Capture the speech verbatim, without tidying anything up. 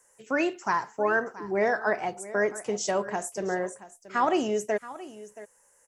free platform where our experts can show customers how to use their how to use their